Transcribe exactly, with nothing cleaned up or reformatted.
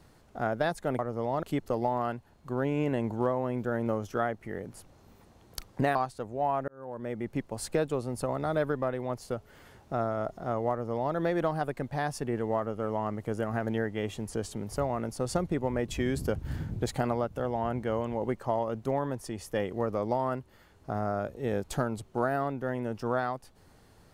Uh, that's going to water the lawn, keep the lawn green and growing during those dry periods. Now, cost of water, or maybe people's schedules and so on, not everybody wants to uh, uh, water the lawn, or maybe don't have the capacity to water their lawn because they don't have an irrigation system and so on. And so some people may choose to just kind of let their lawn go in what we call a dormancy state, where the lawn uh, it turns brown during the drought